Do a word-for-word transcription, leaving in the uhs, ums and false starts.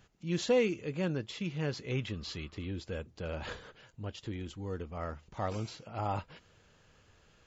You say, again, that she has agency, to use that uh, much-to-use word of our parlance. Uh,